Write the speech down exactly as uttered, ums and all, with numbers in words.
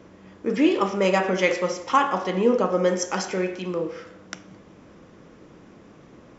reviewing of mega projects was part of the new government's austerity move